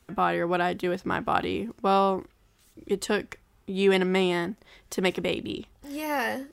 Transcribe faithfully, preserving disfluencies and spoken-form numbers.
body or what I do with my body. Well, it took you and a man to make a baby. Yeah.